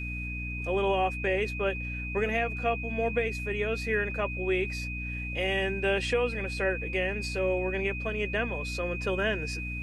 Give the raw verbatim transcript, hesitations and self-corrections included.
a little off base, but we're going to have a couple more bass videos here in a couple weeks, and uh, shows are going to start again, so we're going to get plenty of demos. So until then, this is